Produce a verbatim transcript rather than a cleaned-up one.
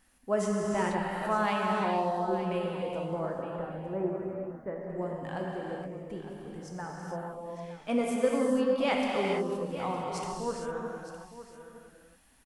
Wasn't that a fine haul we made with the Lord God lately? Says one ugly looking thief with his mouth full. And it's little we get over from the honest porter.